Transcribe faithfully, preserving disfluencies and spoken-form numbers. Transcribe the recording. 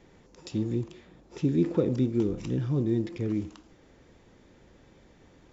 T V T V quite bigger [what] then how do you want to carry